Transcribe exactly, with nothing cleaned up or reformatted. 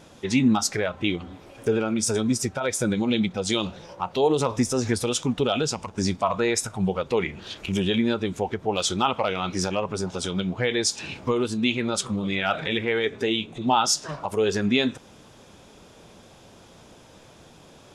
Medellín más creativa. Desde la Administración Distrital extendemos la invitación a todos los artistas y gestores culturales a participar de esta convocatoria, que incluye líneas de enfoque poblacional para garantizar la representación de mujeres, pueblos indígenas, comunidad L G B T I Q más, afrodescendientes,